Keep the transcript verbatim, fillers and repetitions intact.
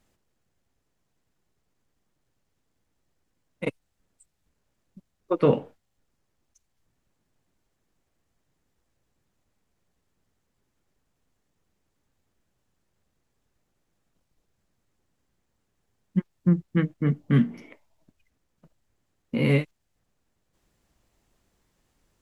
え、こと、うん、うん、うん、うん。え